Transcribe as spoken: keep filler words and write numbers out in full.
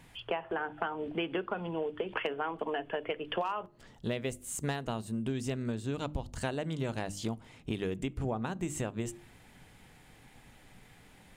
efficace l'ensemble des deux communautés présentes sur notre territoire. L'investissement dans une deuxième mesure apportera l'amélioration et le déploiement des services